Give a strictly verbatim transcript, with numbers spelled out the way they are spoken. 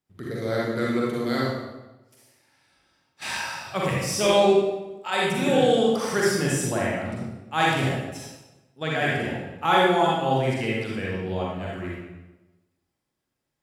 Because I haven't done it up till now. Okay, so ideal Christmas land, I get it. Like, I get it. I want all these games available on every